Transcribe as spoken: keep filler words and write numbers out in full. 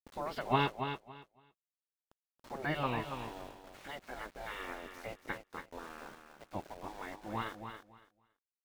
ผมรู้สึกว่าว่าว่าคุณได้ลองให้พนักงานเซตต่างๆมาตกลงไว้เพราะว่า